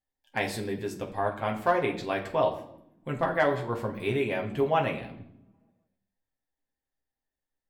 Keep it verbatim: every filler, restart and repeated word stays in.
I assume they visit the park on Friday, July twelfth, when park hours were from eight a.m. to one a.m.